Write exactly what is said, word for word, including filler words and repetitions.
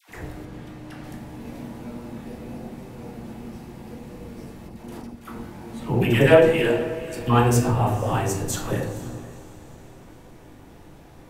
So we get out here to minus a half the I Z squared.